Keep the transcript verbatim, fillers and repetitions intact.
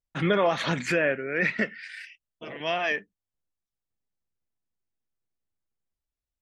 almeno la fa zero, eh. Ormai.